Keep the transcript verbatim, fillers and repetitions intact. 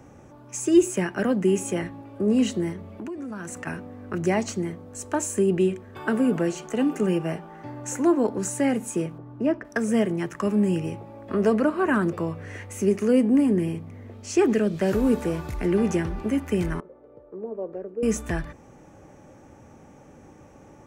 Сійся, родися, ніжне, будь ласка, вдячне, спасибі, вибач, тремтливе, слово у серці, як зернятко в ниві. Доброго ранку, світлої днини, щедро даруйте людям, дитино. Мова барвиста,